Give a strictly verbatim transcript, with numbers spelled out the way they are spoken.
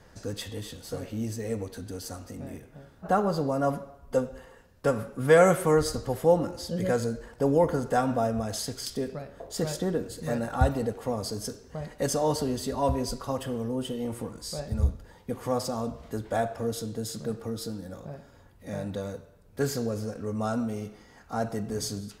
Good tradition, so right. he's able to do something right. new. Right. That was one of the the very first performance mm-hmm. because the work is done by my six, stu right. six right. students, right. and I did a cross. It's right. it's also, you see, obvious Cultural Revolution influence. Right. You know, you cross out this bad person, this right. good person. You know, right. and uh, this was remind me. I did this